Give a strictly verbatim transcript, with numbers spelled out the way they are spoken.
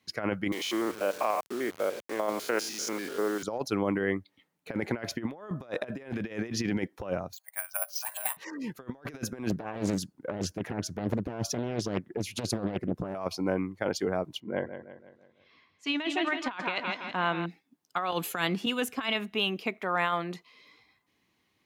kind of being assured that ah, we have to see some results and wondering, can the Canucks be more? But at the end of the day, they just need to make playoffs, because that's for a market that's been as bad as, as the Canucks have been for the past ten years. Like, it's just about making the playoffs and then kind of see what happens from there. there, there, there, there. So you mentioned Rick Tocchet, um, our old friend. He was kind of being kicked around